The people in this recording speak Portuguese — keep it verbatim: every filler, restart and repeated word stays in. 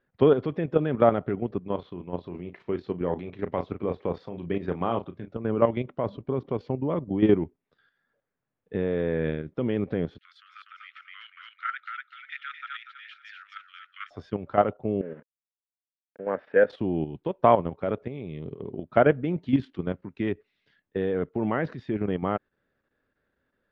Tô, eu tô tentando lembrar, na pergunta do nosso, nosso ouvinte foi sobre alguém que já passou pela situação do Benzema, eu tô tentando lembrar alguém que passou pela situação do Agüero. É, também não tenho situação a ser um cara com um acesso total, né? O cara tem, o cara é bem quisto, né? Porque é, por mais que seja o Neymar